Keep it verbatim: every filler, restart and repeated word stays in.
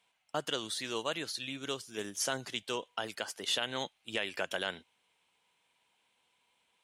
Ha traducido varios libros del sánscrito al castellano y al catalán.